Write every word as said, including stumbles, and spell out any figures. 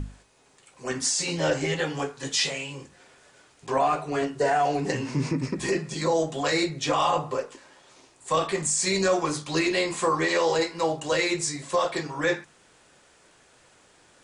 when Cena hit him with the chain, Brock went down and did the old blade job, but fucking Cena was bleeding for real. Ain't no blades. He fucking ripped